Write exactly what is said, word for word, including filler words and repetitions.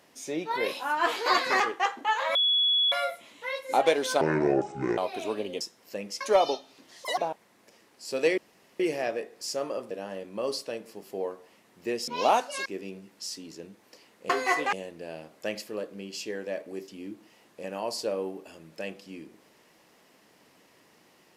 Secret. Secret. I better sign off now because we're gonna get things in trouble. Bye. So there you have it. Some of that I am most thankful for this lots of giving season, and, and uh, thanks for letting me share that with you. And also, um, thank you.